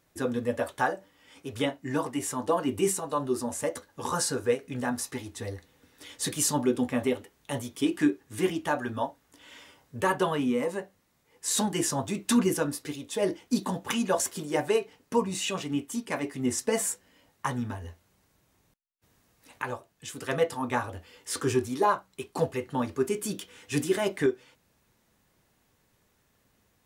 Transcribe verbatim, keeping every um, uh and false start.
Les hommes de Néandertal, eh bien, leurs descendants, les descendants de nos ancêtres, recevaient une âme spirituelle. Ce qui semble donc indiquer que, véritablement, d'Adam et Ève sont descendus tous les hommes spirituels, y compris lorsqu'il y avait pollution génétique avec une espèce animale. Alors, je voudrais mettre en garde, ce que je dis là est complètement hypothétique. Je dirais que